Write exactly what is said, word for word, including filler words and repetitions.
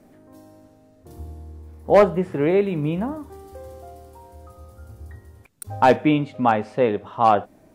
Was this really Meena? I pinched myself hard